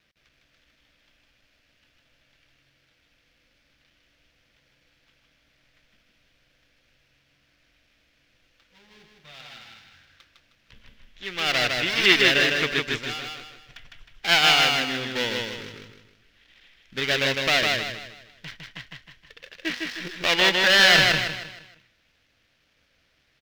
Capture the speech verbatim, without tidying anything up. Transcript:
Que maravilha, era isso que eu precisava. Ah, meu bom. Obrigadão, pai. Falou, fera.